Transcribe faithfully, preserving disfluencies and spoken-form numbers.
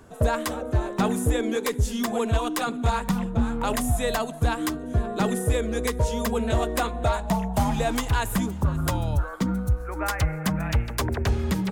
I will say me get you when I come back. I will say la uta. I will say me get you when I come back. You let me ask you.